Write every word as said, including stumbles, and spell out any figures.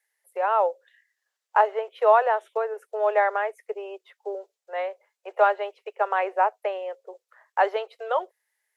social, a gente olha as coisas com um olhar mais crítico, né? Então a gente fica mais atento, a gente não